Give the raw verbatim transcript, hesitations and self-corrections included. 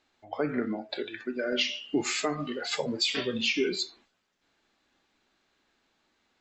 On réglemente les voyages aux fins de la formation religieuse.